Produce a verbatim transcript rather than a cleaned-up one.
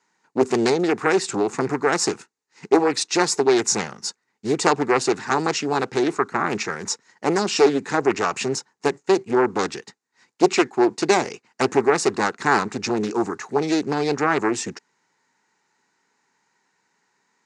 with the Name Your Price tool from Progressive. It works just the way it sounds. You tell Progressive how much you want to pay for car insurance, and they'll show you coverage options that fit your budget. Get your quote today at Progressive dot com to join the over twenty-eight million drivers who